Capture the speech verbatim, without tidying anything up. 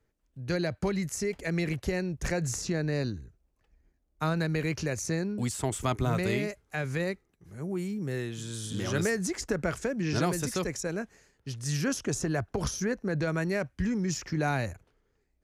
de la politique américaine traditionnelle en Amérique latine. Oui, ils se sont souvent plantés. Mais avec... Ben oui, mais j'ai jamais a... dit que c'était parfait, puis j'ai non, jamais non, dit que c'était excellent. Je dis juste que c'est la poursuite, mais de manière plus musculaire.